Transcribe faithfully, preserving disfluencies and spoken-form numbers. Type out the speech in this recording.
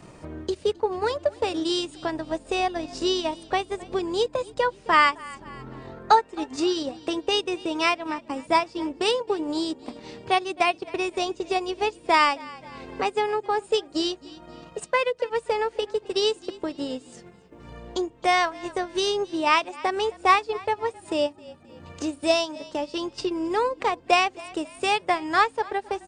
E fico muito feliz quando você elogia as coisas bonitas que eu faço. Outro dia, tentei desenhar uma paisagem bem bonita para lhe dar de presente de aniversário, mas eu não consegui. Espero que você não fique triste por isso. Então, resolvi enviar esta mensagem para você, dizendo que a gente nunca deve esquecer da nossa professora.